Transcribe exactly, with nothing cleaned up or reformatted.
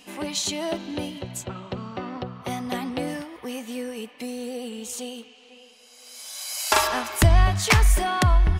we should meet, and I knew with you it'd be easy. I've touched your soul,